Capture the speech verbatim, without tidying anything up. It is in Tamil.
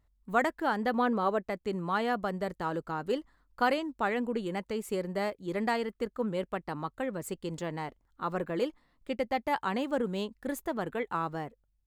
வடக்கு அந்தமான் மாவட்டத்தின் மாயாபந்தர் தாலுகாவில் கரேன் பழங்குடி இனத்தைச் சேர்ந்த இரண்டாயிரத்திற்கும் மேற்பட்ட மக்கள் வசிக்கின்றனர், அவர்களில் கிட்டத்தட்ட அனைவருமே கிறிஸ்தவர்கள் ஆவர்.